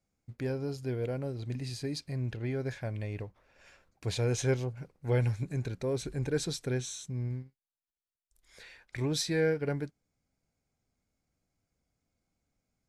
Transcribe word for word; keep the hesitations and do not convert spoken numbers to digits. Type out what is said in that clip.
Olimpiadas de verano dos mil dieciséis en Río de Janeiro. Pues ha de ser, bueno, entre todos, entre esos tres, mm, Rusia, Gran Bretaña.